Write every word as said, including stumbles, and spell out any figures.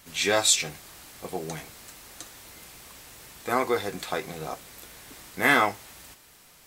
congestion of a wing. Then I'll go ahead and tighten it up. Now